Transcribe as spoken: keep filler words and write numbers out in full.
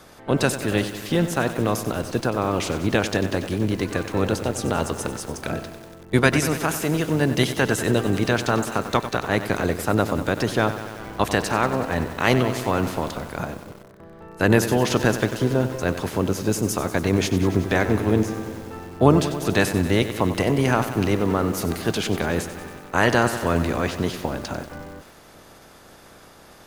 und das Gericht vielen Zeitgenossen als literarischer Widerständler gegen die Diktatur des Nationalsozialismus galt. Über diesen faszinierenden Dichter des inneren Widerstands hat Doktor Eike Alexander von Bötticher auf der Tagung einen eindrucksvollen Vortrag gehalten. Seine historische Perspektive, sein profundes Wissen zur akademischen Jugend Bergengrüns und zu dessen Weg vom dandyhaften Lebemann zum kritischen Geist, all das wollen wir euch nicht vorenthalten.